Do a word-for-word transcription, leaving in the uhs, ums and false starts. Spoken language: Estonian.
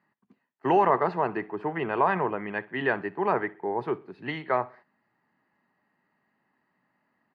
Flora kasvandiku suvine laenuleminek Viljandi tulevikku osutus liiga